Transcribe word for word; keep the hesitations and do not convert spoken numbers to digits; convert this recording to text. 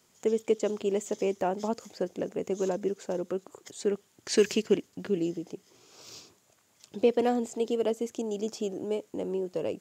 तब इसके चमकीले सफ़ेद दांत बहुत खूबसूरत लग रहे थे। गुलाबी रुखसारों पर सुर, सुर्खी घुली हुई थी। बेपनाह हंसने की वजह से इसकी नीली झील में नमी उतर आई।